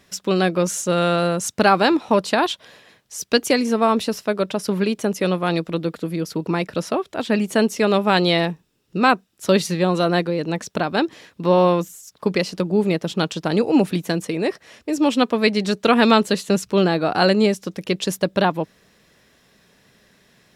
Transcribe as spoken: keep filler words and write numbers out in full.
wspólnego z, z prawem, chociaż specjalizowałam się swego czasu w licencjonowaniu produktów i usług Microsoft, a że licencjonowanie ma coś związanego jednak z prawem, bo skupia się to głównie też na czytaniu umów licencyjnych, więc można powiedzieć, że trochę mam coś z tym wspólnego, ale nie jest to takie czyste prawo.